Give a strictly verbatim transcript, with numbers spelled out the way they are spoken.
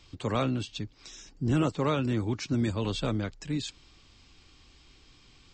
натуральности, ненатуральными гучными голосами актрис.